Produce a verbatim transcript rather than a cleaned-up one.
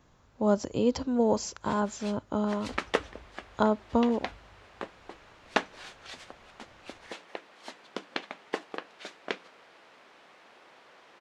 was it moves as a, a bow.